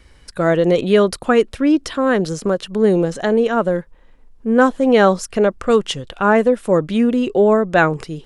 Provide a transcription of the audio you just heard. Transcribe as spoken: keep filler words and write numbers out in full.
garden it yields quite three times as much bloom as any other. Nothing else can approach it, either for beauty or bounty.